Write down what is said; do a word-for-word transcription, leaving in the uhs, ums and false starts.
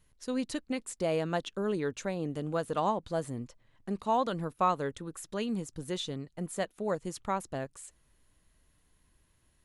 So he took next day a much earlier train than was at all pleasant, and called on her father to explain his position and set forth his prospects.